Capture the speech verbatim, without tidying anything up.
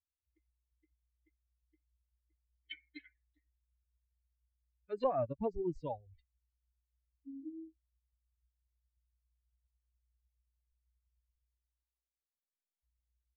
Huzzah, the puzzle is solved.